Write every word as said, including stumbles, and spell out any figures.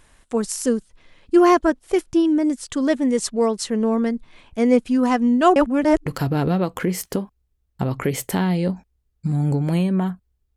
Forsooth, you have but fifteen minutes to live in this world, Sir Norman, and if you have no... Tukaba abakristo, abakristayo, Mungu mwema,